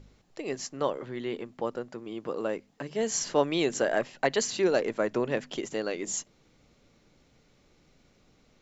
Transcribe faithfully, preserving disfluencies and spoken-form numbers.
I think it's not really important to me, but like I guess for me it's like I I just feel like if I don't have kids then like it's